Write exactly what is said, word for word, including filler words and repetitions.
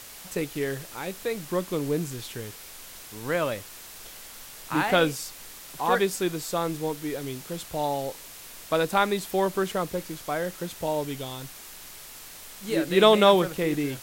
take here. I think Brooklyn wins this trade. Really? Because I, obviously the Suns won't be. I mean, Chris Paul. By the time these four first round picks expire, Chris Paul will be gone. Yeah, you, you don't know with K D. Future.